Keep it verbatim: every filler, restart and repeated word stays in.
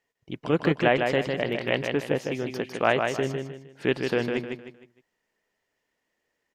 Die Brücke, gleichzeitig eine Grenzbefestigung zur Schweiz sind, führte zur Entwicklung